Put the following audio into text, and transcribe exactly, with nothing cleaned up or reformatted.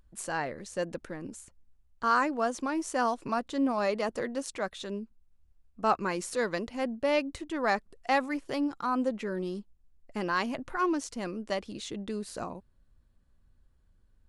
"Sire," said the prince, "I was myself much annoyed at their destruction, but my servant had begged to direct everything on the journey, and I had promised him that he should do so."